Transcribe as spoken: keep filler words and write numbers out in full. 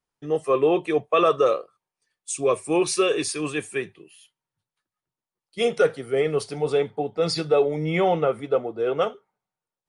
não falou que é o paladar, sua força e seus efeitos. Quinta que vem, nós temos a importância da união na vida moderna.